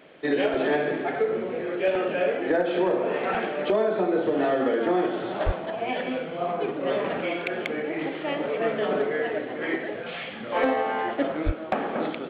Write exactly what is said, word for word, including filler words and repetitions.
Yeah, I couldn't get on that. Yeah, sure. Join us on this one now, everybody. Join us.